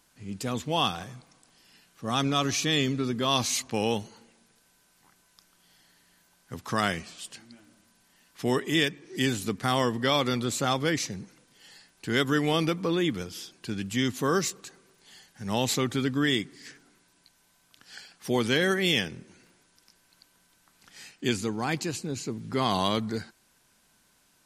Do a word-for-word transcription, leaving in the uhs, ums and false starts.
He tells why. For I'm not ashamed of the gospel of Christ. For it is the power of God unto salvation to everyone that believeth, to the Jew first, and also to the Greek. For therein is the righteousness of God